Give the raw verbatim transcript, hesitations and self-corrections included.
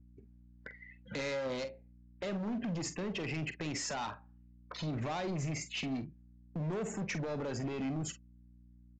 É, é muito distante a gente pensar que vai existir no futebol brasileiro e nos